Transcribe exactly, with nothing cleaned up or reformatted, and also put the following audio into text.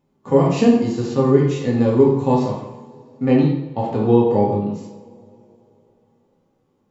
Corruption is the storage and the root cause of many of the world problems.